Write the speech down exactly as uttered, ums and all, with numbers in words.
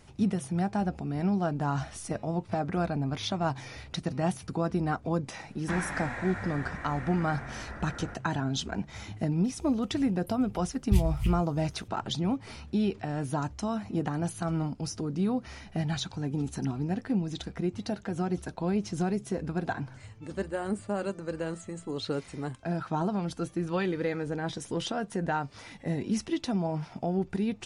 i da sam ja tada pomenula da se ovog februara navršava četrdeset godina od izlaska kultnog albuma Paket aranžman. Mi smo odlučili da tome posvetimo malo veću pažnju i zato je danas sa mnom u studiju naša koleginica novinarka i muzička kritičarka Zorica Kojić. Zorice, dobar dan. Dobar dan, Sara, dobar dan svim slušalcima. Hvala vam što ste izdvojili vreme za naše slušalce da ispričamo ovu priču